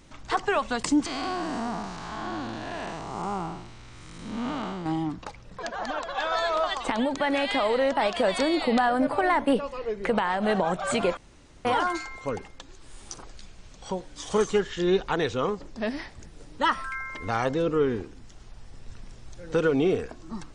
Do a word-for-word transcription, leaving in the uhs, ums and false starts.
다 필요 없어요, 진짜. 장목반의 겨울을 밝혀준 고마운 콜라비. 그 마음을 멋지게. 콜. 콜캐시 안에서 라 라디오를 들으니